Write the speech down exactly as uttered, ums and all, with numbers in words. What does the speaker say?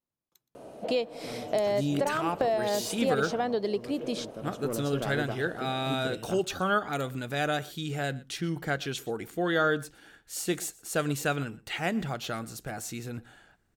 Che eh, Trump stia ricevendo delle critiche. Oh, that's another tight end here. Uh, Cole Turner out of Nevada. He had two catches, forty-four yards, six seventy-seven, and ten touchdowns this past season.